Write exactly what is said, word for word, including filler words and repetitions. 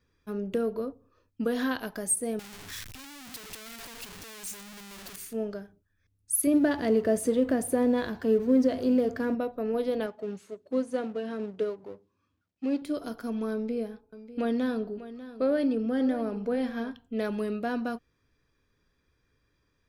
mdogo, mbweha akasema, mtoto wako kipenzi, nimekufunga. Simba alikasirika sana, akaivunja ile kamba pamoja na kumfukuza mbweha mdogo. Mwitu akamwambia, mwanangu, wewe ni mwana wa mbweha na mwembamba.